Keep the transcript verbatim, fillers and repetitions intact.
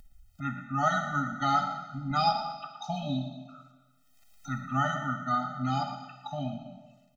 The driver got knocked cold. The driver got knocked cold.